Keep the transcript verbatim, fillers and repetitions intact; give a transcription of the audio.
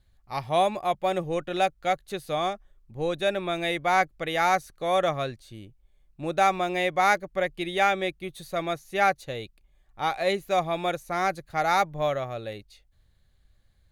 आ हम अपन होटलक कक्षसँ भोजन मँगयबाक प्रयास कऽ रहल छी मुदा मँगयबाक प्रक्रियामे किछु समस्या छैक आ एहिसँ हमर साँझ खराब भऽ रहल अछि।